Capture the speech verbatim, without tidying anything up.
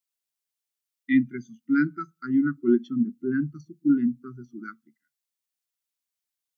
Entre sus plantas hay una colección de plantas suculentas de Sudáfrica.